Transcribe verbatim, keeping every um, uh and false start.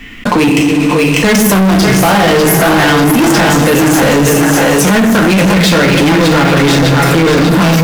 There's so much buzz around these types of businesses. It's hard for me to picture a gambling operation